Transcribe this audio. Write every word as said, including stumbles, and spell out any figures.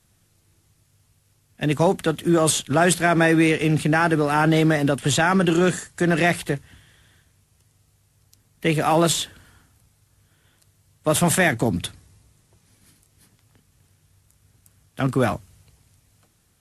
En ik hoop dat u als luisteraar mij weer in genade wil aannemen en dat we samen de rug kunnen rechten tegen alles wat van ver komt. Dank u wel.